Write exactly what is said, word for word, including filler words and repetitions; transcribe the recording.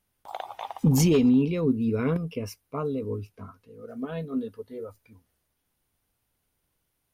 Zia Emilia udiva anche a spalle voltate e oramai non ne poteva più.